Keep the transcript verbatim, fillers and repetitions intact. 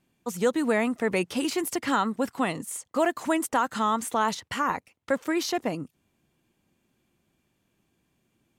you'll be wearing for vacations to come with Quince. Go to quince.com slash pack for free shipping